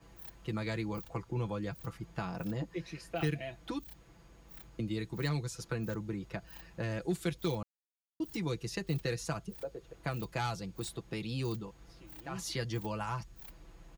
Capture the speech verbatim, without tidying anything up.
che magari qualcuno voglia approfittarne. E ci sta, per eh. tutti. Quindi recuperiamo questa splendida rubrica. Eh, offertone. Tutti voi che siete interessati, state cercando casa in questo periodo, sì. tassi agevolati,